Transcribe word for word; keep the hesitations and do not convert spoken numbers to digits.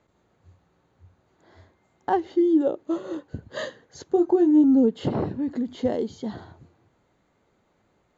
Афина, спокойной ночи, выключайся.